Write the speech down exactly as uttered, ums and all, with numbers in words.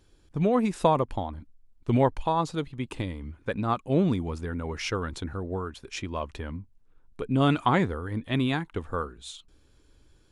The more he thought upon it, the more positive he became that not only was there no assurance in her words that she loved him, but none either in any act of hers.